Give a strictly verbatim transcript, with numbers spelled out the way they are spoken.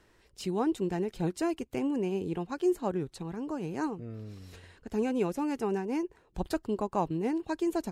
지원 중단을 결정했기 때문에 이런 확인서를 요청을 한 거예요. 음. 당연히 여성의 전화는 법적 근거가 없는 확인서